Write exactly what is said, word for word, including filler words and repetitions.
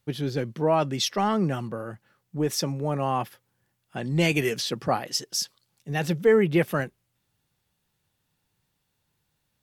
which was a broadly strong number with some one-off uh, negative surprises. And that's a very different